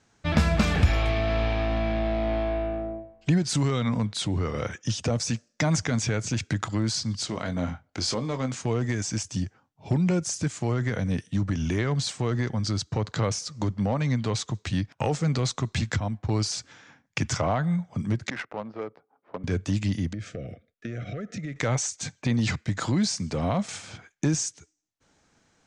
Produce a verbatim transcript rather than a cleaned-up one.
Liebe Zuhörerinnen und Zuhörer, ich darf Sie ganz, ganz herzlich begrüßen zu einer besonderen Folge. Es ist die hundertste Folge, eine Jubiläumsfolge unseres Podcasts Good Morning Endoskopie auf Endoskopie Campus, getragen und mitgesponsert von der D G E B V. Der heutige Gast, den ich begrüßen darf, ist